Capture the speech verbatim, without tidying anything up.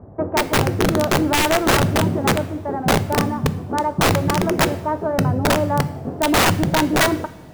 Y va a haber una audiencia en la Corte Interamericana para condenarlos en el caso de Manuela. Estamos aquí también